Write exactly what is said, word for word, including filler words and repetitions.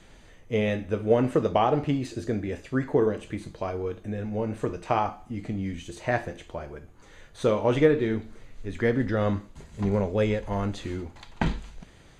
And the one for the bottom piece is going to be a three quarter inch piece of plywood, and then one for the top you can use just half inch plywood. So all you got to do is grab your drum and you want to lay it onto